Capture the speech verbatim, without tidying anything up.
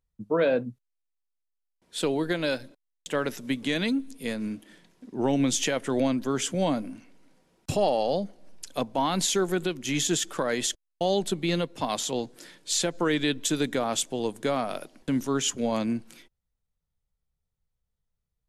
bread. So we're going to start at the beginning in Romans chapter one, verse one. Paul, a bondservant of Jesus Christ, called to be an apostle, separated to the gospel of God. In verse one,